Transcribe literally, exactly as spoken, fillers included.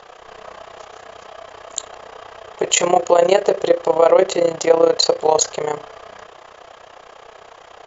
Почему планеты при повороте не делаются плоскими?